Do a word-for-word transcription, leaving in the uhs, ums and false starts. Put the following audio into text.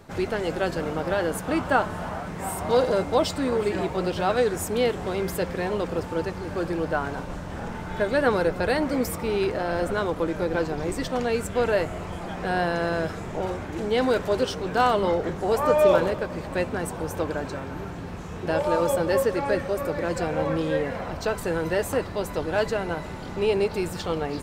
Pitanje građanima grada Splita, poštuju li i podržavaju li smjer kojim se krenulo kroz proteklih godinu dana. Kad gledamo referendumski, znamo koliko je građana izišlo na izbore, njemu je podršku dalo u postocima nekakvih petnaest posto građana. Dakle, osamdeset pet posto građana nije, a čak sedamdeset posto građana nije niti izišlo na izbore.